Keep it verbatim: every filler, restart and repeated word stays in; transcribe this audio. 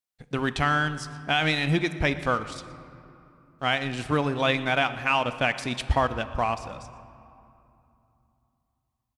the returns. I mean, and who gets paid first, right? And just really laying that out and how it affects each part of that process.